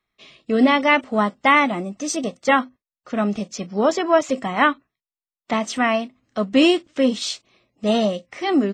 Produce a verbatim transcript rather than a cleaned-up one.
요나가 보았다 라는 뜻이겠죠? 그럼 대체 무엇을 보았을까요? That's right, a big fish. 네, 큰